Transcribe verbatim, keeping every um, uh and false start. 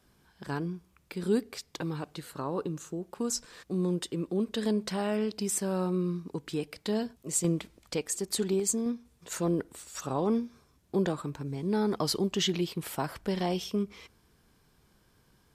rangerückt. Man hat die Frau im Fokus und im unteren Teil dieser Objekte sind Texte zu lesen von Frauen und auch ein paar Männern aus unterschiedlichen Fachbereichen.